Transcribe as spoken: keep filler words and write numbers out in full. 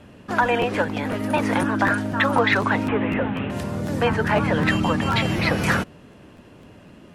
二零零九年，魅族 M 八 中国首款智能手机，魅族开启了中国的智能手机行